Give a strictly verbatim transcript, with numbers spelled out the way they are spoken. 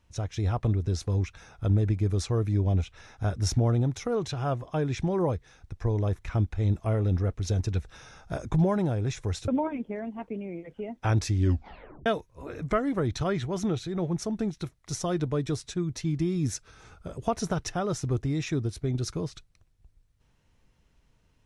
that's actually happened with this vote and maybe give us her view on it uh, this morning. I'm thrilled to have Eilish Mulroy, the Pro-Life Campaign Ireland representative. Uh, good morning, Eilish, first of all. Good morning, Kieran. Happy New Year to you. And to you. Now, very, very tight, wasn't it? You know, when something's de- decided by just two T Ds, uh, what does that tell us about the issue that's being discussed?